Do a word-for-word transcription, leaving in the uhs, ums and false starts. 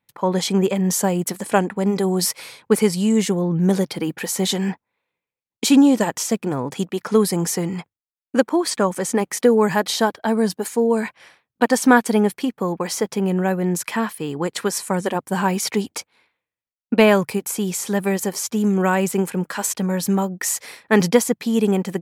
polishing the insides of the front windows with his usual military precision. She knew that signalled he'd be closing soon. The post office next door had shut hours before, but a smattering of people were sitting in Rowan's cafe, which was further up the high street. Belle could see slivers of steam rising from customers' mugs and disappearing into the